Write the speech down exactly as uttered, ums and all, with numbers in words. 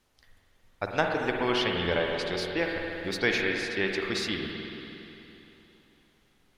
Однако для повышения вероятности успеха и устойчивости этих усилий